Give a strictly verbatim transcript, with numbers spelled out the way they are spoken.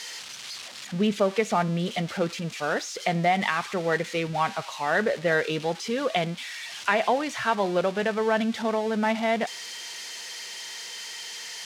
we focus on meat and protein first. And then afterward, if they want a carb, they're able to. And I always have a little bit of a running total in my head.